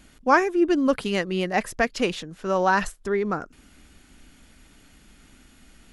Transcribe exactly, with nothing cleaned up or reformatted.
Why have you been looking at me in expectation for the last three months?